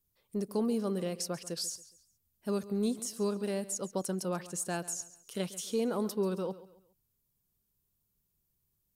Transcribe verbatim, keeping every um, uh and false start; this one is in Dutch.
in de combi van de Rijkswachters. Hij wordt niet voorbereid op wat hem te wachten staat, krijgt geen antwoorden op